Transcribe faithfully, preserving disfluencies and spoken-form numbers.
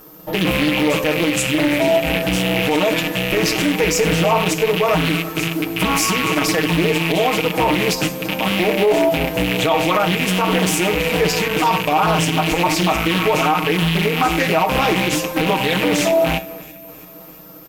até dois mil e vinte. O volante fez trinta e seis jogos pelo Guarani, vinte e cinco na Série B, onze no Paulista, marcou o gol. Já o Guarani está pensando em investir na base na próxima temporada, e tem material para isso, pelo menos